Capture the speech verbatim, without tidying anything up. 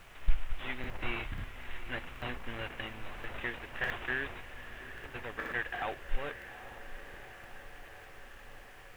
As you can see, and I explained some of the things, like here's the testers, this is a rendered output.